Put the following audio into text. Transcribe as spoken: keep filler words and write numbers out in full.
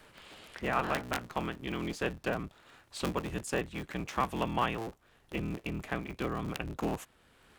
Yeah, I like that comment. You know, when you said um, somebody had said you can travel a mile in, in County Durham and go